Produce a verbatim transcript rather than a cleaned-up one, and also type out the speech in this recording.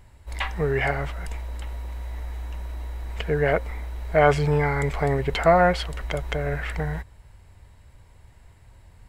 What we have? Okay, we got Azzy Neon playing the guitar, so I'll put that there for now.